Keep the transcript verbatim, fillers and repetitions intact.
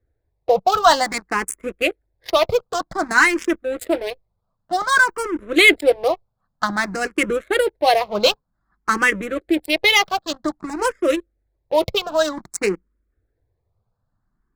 ওপরওয়ালাদের কাছ থেকে সঠিক তথ্য না এসে পৌঁছলে কোনো রকম ভুলের জন্য আমার দলকে দোষারোপ করা হলে আমার বিরক্তি চেপে রাখা কিন্তু ক্রমশই কঠিন হয়ে উঠছে।